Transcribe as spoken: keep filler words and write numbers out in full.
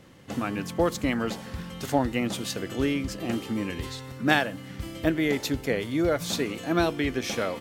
minded sports gamers to form game-specific leagues and communities. Madden, N B A two K, U F C, M L B The Show,